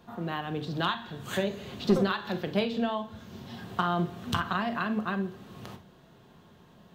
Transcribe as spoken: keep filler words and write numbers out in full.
from that. I mean, she's not she's not confrontational. Um, I, I, I'm, I'm